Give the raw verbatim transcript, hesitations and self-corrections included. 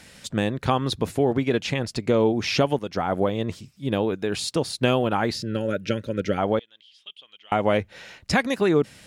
Man comes before we get a chance to go shovel the driveway, and he, you know, there's still snow and ice and all that junk on the driveway, and then he slips on the driveway. Technically, it would